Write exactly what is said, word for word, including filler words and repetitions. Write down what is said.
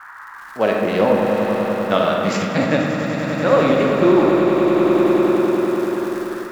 What if they own it? No, no. No, you need to.